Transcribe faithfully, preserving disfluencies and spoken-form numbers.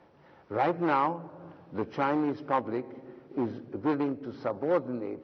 Right now, the Chinese public is willing to subordinate